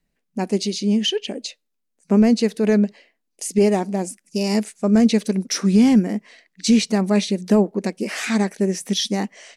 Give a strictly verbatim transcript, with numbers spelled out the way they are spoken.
na te dzieci nie krzyczeć. W momencie, w którym wzbiera w nas gniew, w momencie, w którym czujemy gdzieś tam właśnie w dołku takie charakterystycznie